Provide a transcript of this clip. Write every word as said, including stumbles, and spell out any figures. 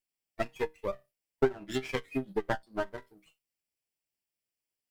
vingt-sept fois Colombie, chef-lieu du département d'Atomi.